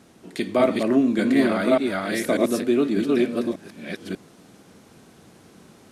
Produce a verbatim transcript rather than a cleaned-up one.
che barba lunga che hai, è stato davvero divertente.